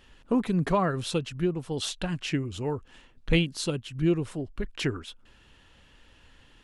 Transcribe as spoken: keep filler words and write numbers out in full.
Who can carve such beautiful statues or paint such beautiful pictures?